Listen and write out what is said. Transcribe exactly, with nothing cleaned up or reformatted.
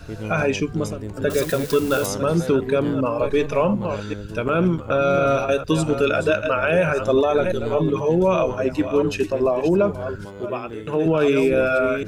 آه هيشوف مثلا محتاجة كم طن اسمنت وكم عربية رمل. تمام. آه هتظبط الاداء معاه، هيطلع لك الرمل هو او هيجيب ونش يطلعه لك، وبعدين هو ي...